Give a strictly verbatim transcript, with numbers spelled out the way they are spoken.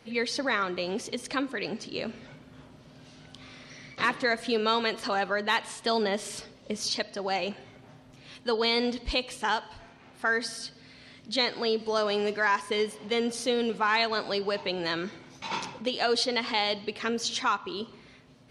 your surroundings is comforting to you. After a few moments, however, that stillness is chipped away. The wind picks up, first gently blowing the grasses, then soon violently whipping them. The ocean ahead becomes choppy,